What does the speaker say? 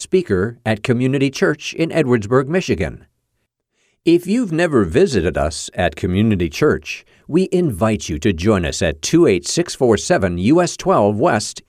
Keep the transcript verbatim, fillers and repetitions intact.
speaker at Community Church in Edwardsburg, Michigan. If you've never visited us at Community Church, we invite you to join us at two eight six four seven U S twelve West